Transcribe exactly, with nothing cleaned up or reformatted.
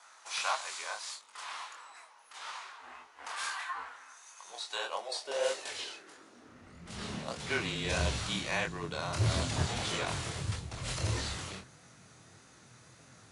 Shot, I guess. Almost dead, almost dead. That's good, he, uh, he aggroed on, uh, yeah.